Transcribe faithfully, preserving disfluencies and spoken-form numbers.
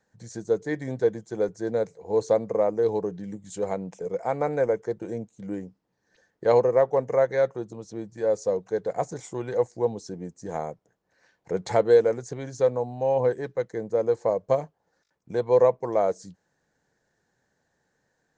Disetsa tse ding tsa ditsela tsena ho Sanral hore di lokiswe hantle. Re ananela qeto e nkilweng ya hore rakonteraka ya tlwaetse mosebetsi a sa o qeta a se hlole a fuwa mosebetsi hape. Re thabela le tshebedisano mmoho e pakeng tsa lefapha le borapolasi